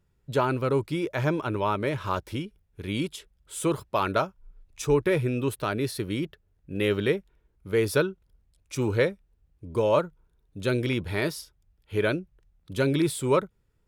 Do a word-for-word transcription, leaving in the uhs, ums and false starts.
جانوروں کی اہم انواع میں ہاتھی، ریچھ، سرخ پانڈا، چھوٹے ہندوستانی سیویٹ، نیولے، ویسل، چوہے، گور، جنگلی بھینس، ہرن، جنگلی سؤر